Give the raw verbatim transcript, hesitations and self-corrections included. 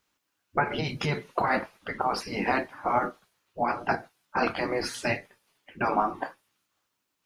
But he kept quiet because he had heard what the alchemist said to the monk.